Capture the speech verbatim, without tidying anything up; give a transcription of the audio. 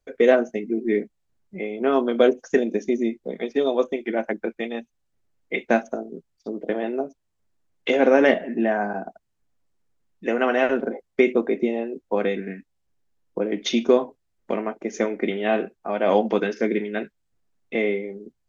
esperanza, inclusive. Eh, no, me parece excelente, sí, sí. Coincido con vos en que las actuaciones estas son, son tremendas. Es verdad la, la- de alguna manera el respeto que tienen por el, por el chico, por más que sea un criminal ahora o un potencial criminal. Eh,